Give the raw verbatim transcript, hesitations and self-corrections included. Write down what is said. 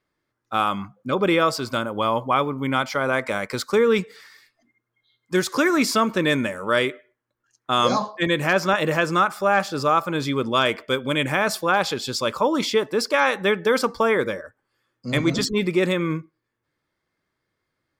Um, nobody else has done it well. Why would we not try that guy? Because clearly, there's clearly something in there, right? Um, yeah. And it has not it has not flashed as often as you would like. But when it has flashed, it's just like, holy shit, this guy, there, there's a player there. Mm-hmm. And we just need to get him